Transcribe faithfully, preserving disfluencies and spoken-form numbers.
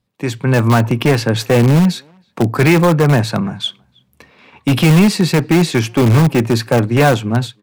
τις πνευματικές ασθένειες που κρύβονται μέσα μας. Οι κινήσεις επίσης του νου και της καρδιάς μας